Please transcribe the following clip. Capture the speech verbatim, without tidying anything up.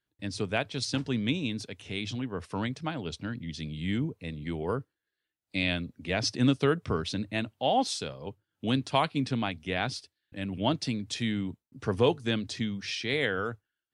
And so that just simply means occasionally referring to my listener using you and your and guest in the third person. And also when talking to my guest and wanting to provoke them to share